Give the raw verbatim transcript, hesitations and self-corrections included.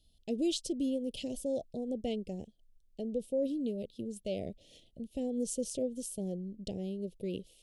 I wished to be in the castle on the Benga, and before he knew it, he was there, and found the sister of the sun dying of grief.